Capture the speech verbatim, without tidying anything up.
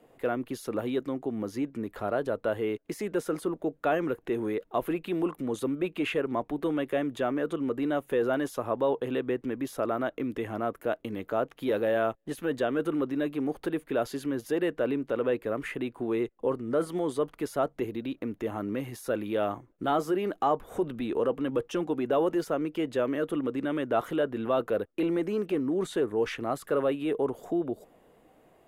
कराम की सलाहियतों को मजीद निखारा जाता है। इसी तसलसल को कायम रखते हुए अफ्रीकी मुल्क मोज़म्बिक के शहर मापुतो में कायम जामिअतुल मदीना फैज़ान सहाबा व अहले बैत में भी सालाना इम्तिहानात का इनेकाद किया गया, जिसमें जामिअतुल मदीना की मुख्तलिफ क्लासेस में ज़ेर तालीम तलबा कराम शरीक हुए और नज़्म व ज़ब्त के साथ तहरीरी इम्तिहान में हिस्सा लिया। नाज़रीन, आप खुद भी और अपने बच्चों को भी दावत इस्लामी के जामिअतुल मदीना में दाखिला दिलवा कर इल्म दीन के नूर से रोशनास करवाइए और खूब